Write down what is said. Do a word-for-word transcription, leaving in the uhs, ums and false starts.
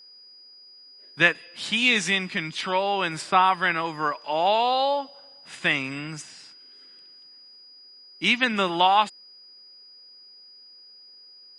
that he is in control and sovereign over all things, even the lost.